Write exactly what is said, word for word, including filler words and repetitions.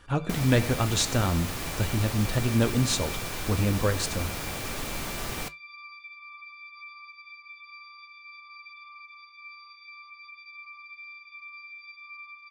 How could he make her understand that he had intended no insult when he embraced her?